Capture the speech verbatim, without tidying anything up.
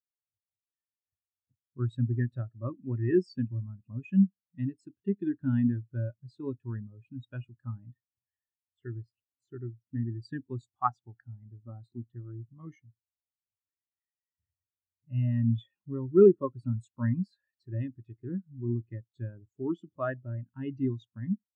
We're simply going to talk about what it is, simple harmonic motion, and it's a particular kind of uh, oscillatory motion, a special kind, sort of, sort of maybe the simplest possible kind of oscillatory motion. And we'll really focus on springs today in particular. We'll look at uh, the force applied by an ideal spring,